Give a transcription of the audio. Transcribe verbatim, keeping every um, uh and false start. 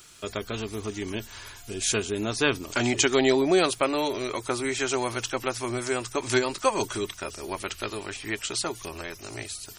taka, że wychodzimy szerzej na zewnątrz. A niczego nie ujmując panu, okazuje się, że ławeczka Platformy wyjątkowo, wyjątkowo krótka. Ta ławeczka to właściwie krzesełko na jedno miejsce.